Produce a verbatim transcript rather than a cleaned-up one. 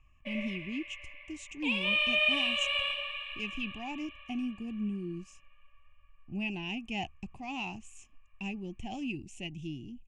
When he reached the stream, it asked if he brought it any good news. "When I get across, I will tell you," said he.